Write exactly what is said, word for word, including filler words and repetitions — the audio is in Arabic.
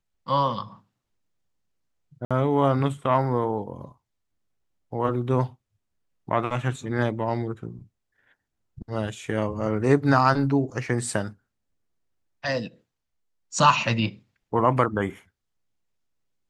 اه. هو نص عمره والده، بعد عشر سنين هيبقى عمره. ماشي يلا، الابن عنده عشرين سنة حلو. صح دي. والأب أربعين.